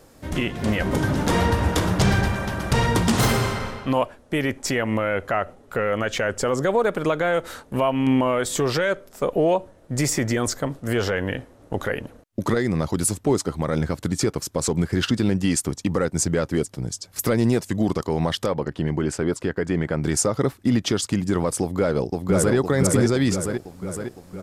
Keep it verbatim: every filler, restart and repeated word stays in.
и не было. Но перед тем, как начать разговор, я предлагаю вам сюжет о диссидентском движении в Украине. Украина находится в поисках моральных авторитетов, способных решительно действовать и брать на себя ответственность. В стране нет фигур такого масштаба, какими были советский академик Андрей Сахаров или чешский лидер Вацлав Гавел. На заре украинской независимости.